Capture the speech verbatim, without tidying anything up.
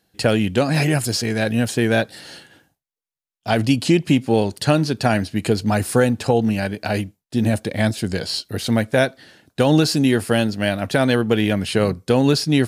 tell you, don't, you have to say that. You have to say that. I've D Q'd people tons of times because my friend told me I, I didn't have to answer this or something like that. Don't listen to your friends, man. I'm telling everybody on the show, don't listen to your